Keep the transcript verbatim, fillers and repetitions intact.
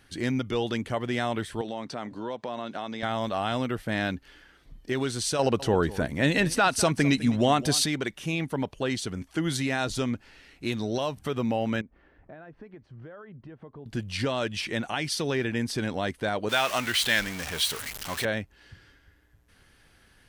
In the building, covered the Islanders for a long time, grew up on on the island, Islander fan. It was a celebratory thing. And, and it's not something that you want to see, but it came from a place of enthusiasm, in love for the moment. And I think it's very difficult to judge an isolated incident like that without understanding the history, okay?